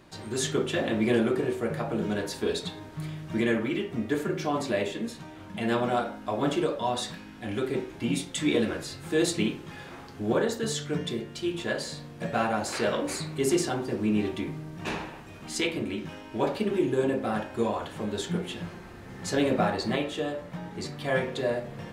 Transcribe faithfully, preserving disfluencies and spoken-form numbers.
the scripture, and we're going to look at it for a couple of minutes first. We're going to read it in different translations, and I want to, I want you to ask and look at these two elements. Firstly, what does the scripture teach us about ourselves? Is there something we need to do? Secondly, what can we learn about God from the scripture? Something about His nature, His character,